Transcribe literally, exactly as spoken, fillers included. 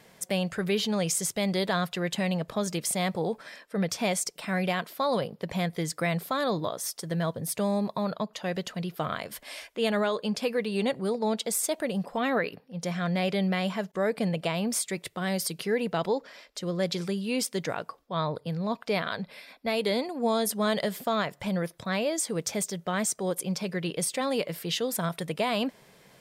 It's been provisionally suspended after returning a positive sample from a test carried out following the Panthers' grand final loss to the Melbourne Storm on October twenty-fifth. The N R L Integrity Unit will launch a separate inquiry into how Naden may have broken the game's strict biosecurity bubble to allegedly use the drug while in lockdown. Naden was one of five Penrith players who were tested by Sports Integrity Australia officials after the game.